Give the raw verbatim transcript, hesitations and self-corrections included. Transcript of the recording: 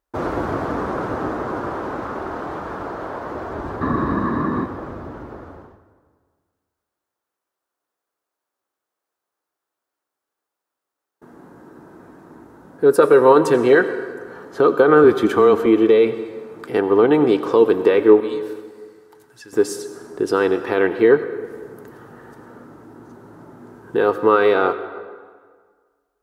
Hey, what's up everyone, Tim here. So got another tutorial for you today, and we're learning the clove and dagger weave. This is this design and pattern here. Now if my uh,